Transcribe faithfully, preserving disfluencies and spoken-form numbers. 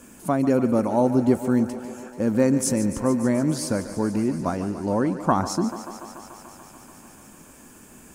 Find out about all the different events and programs uh, coordinated by Laurie Crossan.